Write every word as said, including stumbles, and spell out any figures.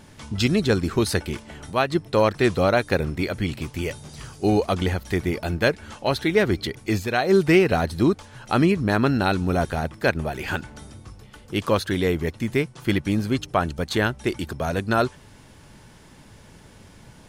ਜਿੰਨੀ ਜਲਦੀ ਹੋ ਸਕੇ ਵਾਜਿਬ ਤੌਰ ਤੇ ਦੌਰਾ ਕਰਨ ਦੀ ਅਪੀਲ ਕੀਤੀ ਹੈ। ਉਹ ਅਗਲੇ ਹਫ਼ਤੇ ਦੇ ਅੰਦਰ ਆਸਟ੍ਰੇਲੀਆ ਵਿੱਚ ਇਜ਼ਰਾਈਲ ਦੇ ਰਾਜਦੂਤ ਅਮੀਰ ਮੈਮਨ ਨਾਲ ਮੁਲਾਕਾਤ ਕਰਨ ਵਾਲੇ ਹਨ। ਇੱਕ ਆਸਟ੍ਰੇਲੀਆਈ ਵਿਅਕਤੀ ਤੇ ਫਿਲੀਪੀਨਜ਼ ਵਿੱਚ ਪੰਜ ਬੱਚਿਆਂ ਤੇ ਇੱਕ ਬਾਲਗ ਨਾਲ